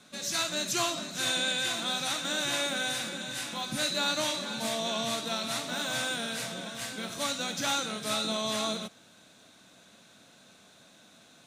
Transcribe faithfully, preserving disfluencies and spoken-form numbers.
شب جمعه حرمه با پدر و مادرمه به خدا کربلا